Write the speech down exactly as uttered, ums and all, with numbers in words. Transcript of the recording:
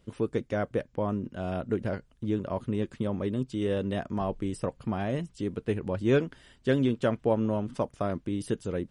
ធ្វើកិច្ចការពាក់ព័ន្ធដូចថាយើងទាំងអស់គ្នាខ្ញុំអីហ្នឹងជាអ្នកមកពីស្រុកខ្មែរជាប្រទេសរបស់យើងអញ្ចឹងយើងចង់ពំនាំផ្សព្វផ្សាយអំពីសិទ្ធិសេរី